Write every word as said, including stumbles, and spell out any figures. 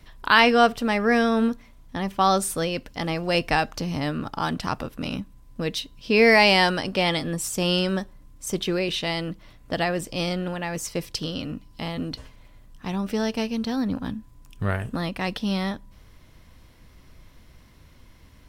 I go up to my room and I fall asleep and I wake up to him on top of me, which here I am again in the same situation that I was in when I was fifteen, and I don't feel like I can tell anyone. Right. Like I can't.